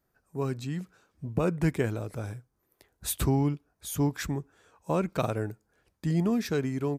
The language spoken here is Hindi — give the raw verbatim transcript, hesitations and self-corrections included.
वह जीव बद्ध कहलाता है। स्थूल, सूक्ष्म और कारण तीनों शरीरों